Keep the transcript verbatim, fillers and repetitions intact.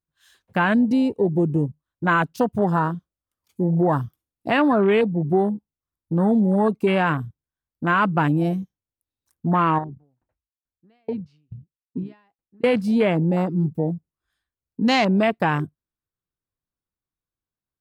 ka ndị obodo na-achụpụ ha ugbu a. E nwere ebubo na ụmụ nwoke a na-abanye ma ọ bụ na-eji ya na-eji ya eme mpụ, na-eme ka